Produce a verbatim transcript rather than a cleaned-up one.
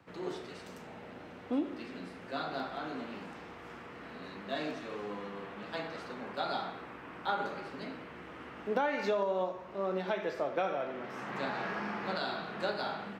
どうしてそのががあるのに大乗に入った人もががあるわけですね。大乗に入った人はががあります。がまだがが